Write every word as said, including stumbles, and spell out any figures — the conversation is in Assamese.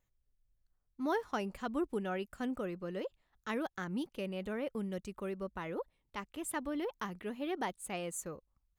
মই সংখ্যাবোৰ পুনৰীক্ষণ কৰিবলৈ আৰু আমি কেনেদৰে উন্নতি কৰিব পাৰোঁ তাকে চাবলৈ আগ্ৰহেৰে বাট চাই আছোঁ।